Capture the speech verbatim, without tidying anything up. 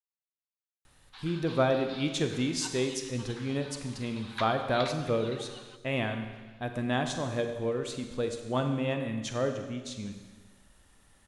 He divided each of these states into units containing five thousand voters, and, at the national headquarters, he placed one man in charge of each unit.